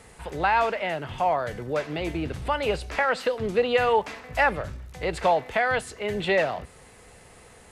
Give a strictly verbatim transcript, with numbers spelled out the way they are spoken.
loud and hard what may be the funniest Paris Hilton video ever. It's called Paris in Jail.